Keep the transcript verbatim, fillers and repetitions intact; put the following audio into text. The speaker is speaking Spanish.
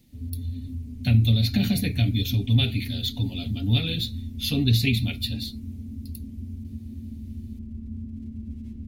Tanto las cajas de cambios automáticas como las manuales son de seis marchas.